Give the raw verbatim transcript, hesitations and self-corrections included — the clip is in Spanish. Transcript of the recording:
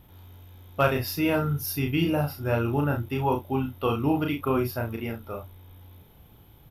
parecían sibilas de algún antiguo culto lúbrico y sangriento.